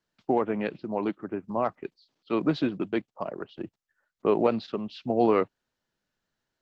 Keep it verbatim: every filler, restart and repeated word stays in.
exporting it to more lucrative markets. So this is the big piracy. But when some smaller